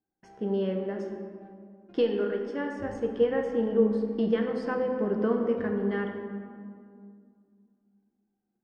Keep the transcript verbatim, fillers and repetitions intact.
las tinieblas. Quien lo rechaza se queda sin luz y ya no sabe por dónde caminar.